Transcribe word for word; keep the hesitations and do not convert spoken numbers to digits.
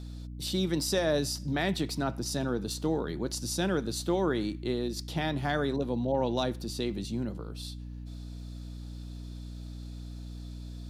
she even says magic's not the center of the story. What's the center of the story is, can Harry live a moral life to save his universe?